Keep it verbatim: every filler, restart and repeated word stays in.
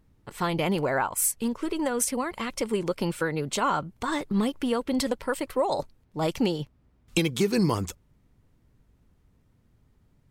find anywhere else, including those who aren't actively looking for a new job, but might be open to the perfect role, like me. In a given month,